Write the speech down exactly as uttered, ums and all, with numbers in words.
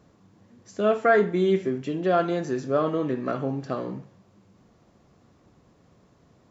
Stir Fry beef with ginger onions is well known in my hometown